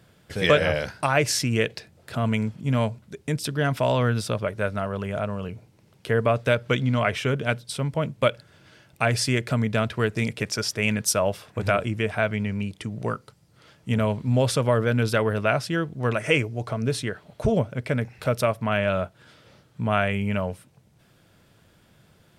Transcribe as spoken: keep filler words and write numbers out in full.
Yeah. But I see it coming. You know, the Instagram followers and stuff like that is not really, I don't really care about that. But, you know, I should at some point. But I see it coming down to where I think it can sustain itself without mm-hmm. even having to me to work. You know, most of our vendors that were here last year were like, hey, we'll come this year. Cool. It kind of cuts off my, uh, my, you know,